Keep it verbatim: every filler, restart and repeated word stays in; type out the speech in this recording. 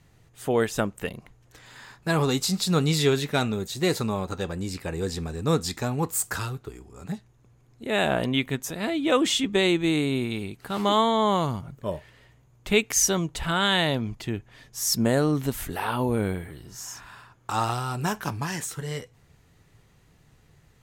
for something. なるほど。いちにちのにじゅうよじかんのうちで、その、例えばにじからよじまでの時間を使うということだね。Yeah, and you could say, hey, Yoshi baby, come on. Oh. Take some time to smell the flowers. あー、なんか前それ、